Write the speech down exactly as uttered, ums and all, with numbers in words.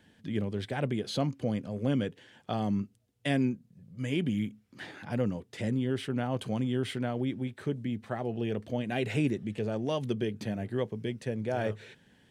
You know, there's got to be at some point a limit. Um, and maybe, I don't know, ten years from now, twenty years from now, we we could be probably at a point, and I'd hate it because I love the Big Ten. I grew up a Big Ten guy. Yeah.